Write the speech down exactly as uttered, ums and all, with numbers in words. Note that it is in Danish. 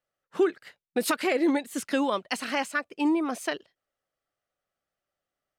Hulk, men så kan jeg i det mindste skrive om det. Altså, har jeg sagt det inde i mig selv?